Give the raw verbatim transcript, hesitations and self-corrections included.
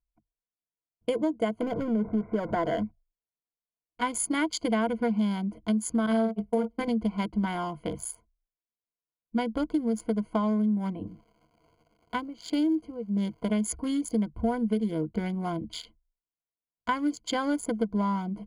It will definitely make you feel better. I snatched it out of her hand and smiled before turning to head to my office. My booking was for the following morning. I'm ashamed to admit that I squeezed in a porn video during lunch. I was jealous of the blonde